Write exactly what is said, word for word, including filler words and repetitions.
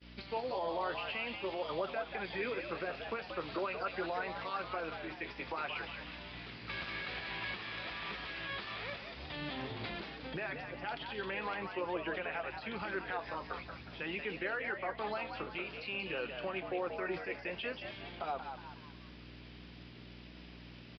Swivel or a large chain swivel, and what that's going to do is prevent twists from going up your line caused by the three sixty flasher. Next, attached to your mainline swivel, you're going to have a two hundred pound bumper. Now you can vary your bumper length from eighteen to twenty-four, thirty-six inches. Uh,